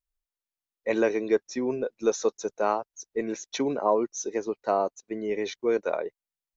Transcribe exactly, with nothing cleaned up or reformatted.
En la rangaziun dallas societats ein ils tschun aults resultats vegnir risguardai.